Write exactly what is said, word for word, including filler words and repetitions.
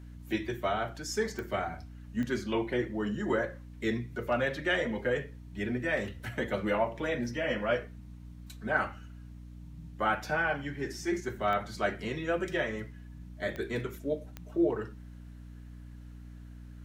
fifty-five to sixty-five. You just locate where you at in the financial game, okay? Get in the game, because we're all playing this game, right? Now, by the time you hit sixty-five, just like any other game, at the end of fourth quarter,